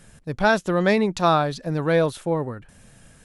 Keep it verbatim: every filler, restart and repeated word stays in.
They passed the remaining ties and the rails forward.